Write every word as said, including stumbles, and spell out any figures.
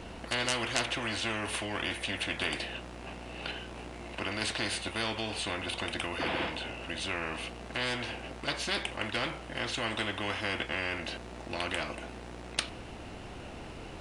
and I would have to reserve for a future date. But in this case it's available, so I'm just going to go ahead and reserve. And that's it, I'm done. And so I'm going to go ahead and log out.